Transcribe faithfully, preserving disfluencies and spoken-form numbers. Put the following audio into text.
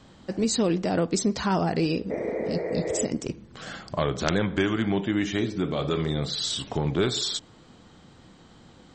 მის სოლიდარობის მთავარი აქცენტი. არა, ძალიან ბევრი მოტივი შეიძლება ადამიანს ჰქონდეს